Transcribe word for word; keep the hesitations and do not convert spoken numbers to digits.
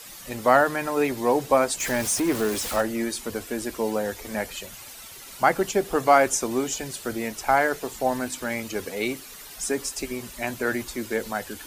Environmentally robust transceivers are used for the physical layer connection. Microchip provides solutions for the entire performance range of eight, sixteen, and thirty-two bit microcontrollers.